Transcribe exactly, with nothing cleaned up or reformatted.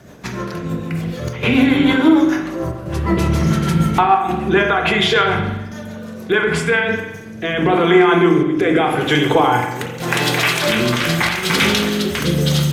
Uh, led by Keisha Livingston and Brother Leon Newton. We thank God for the junior choir.